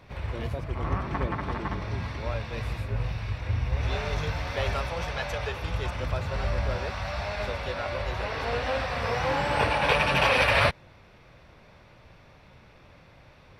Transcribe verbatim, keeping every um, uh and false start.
Ouais, ben c'est ça. J'ai, ben dans le fond, j'ai ma chum de fille qui se prépare souvent dans le moto avec. Sauf que ma blonde est jamais.